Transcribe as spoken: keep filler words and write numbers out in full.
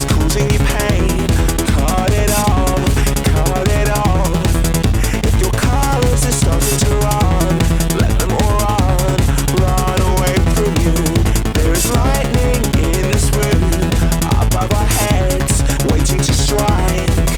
causing you pain. Cut it off, cut it off. If your colors are starting to run, let them all run, run away from you. There is lightning in this room, above our heads, waiting to strike.